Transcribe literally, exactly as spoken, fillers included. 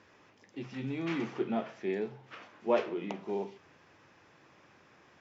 if you knew you could not fail what would you go